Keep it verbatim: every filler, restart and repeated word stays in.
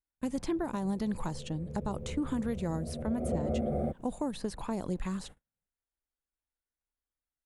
By the timber island in question, about two hundred yards from its edge, a horse is quietly pastured.